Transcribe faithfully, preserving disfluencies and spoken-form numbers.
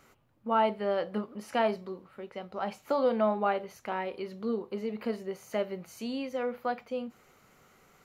why the, the sky is blue, for example. I still don't know why the sky is blue. Is it because the seven seas are reflecting?